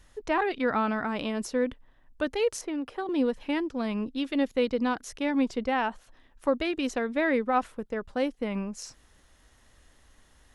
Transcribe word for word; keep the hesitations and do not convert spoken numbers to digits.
"Doubt it, your honor," I answered, "but they'd soon kill me with handling, even if they did not scare me to death, for babies are very rough with their playthings."